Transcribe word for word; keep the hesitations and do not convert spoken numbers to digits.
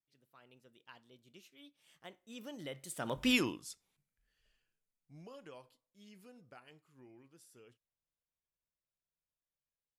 to the findings of the Adelaide judiciary and even led to some appeals. Murdoch even bankrolled the search